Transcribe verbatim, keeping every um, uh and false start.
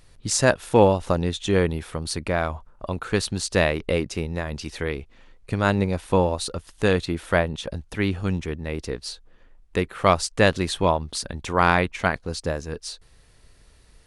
He set forth on his journey from Ségou on Christmas Day eighteen ninety-three, commanding a force of thirty French and three hundred natives. They crossed deadly swamps and dry, trackless deserts.